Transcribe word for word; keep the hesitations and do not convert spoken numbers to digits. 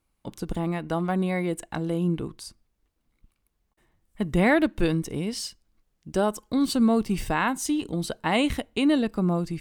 op te brengen dan wanneer je het alleen doet. Het derde punt is dat onze motivatie, onze eigen innerlijke